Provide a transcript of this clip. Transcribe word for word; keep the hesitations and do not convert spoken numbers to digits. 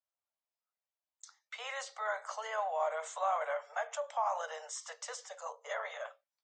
Petersburg, Clearwater, Florida Metropolitan Statistical Area.